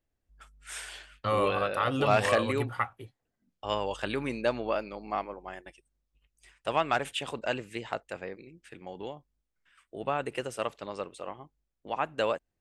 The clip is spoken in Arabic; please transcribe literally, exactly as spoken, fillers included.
و... اه، هتعلم و- واجيب وهخليهم حقي. اه واخليهم يندموا بقى ان هم عملوا معانا كده. طبعا ما عرفتش اخد الف في حتى، فاهمني، في الموضوع. وبعد كده صرفت نظر بصراحة، وعدى وقت.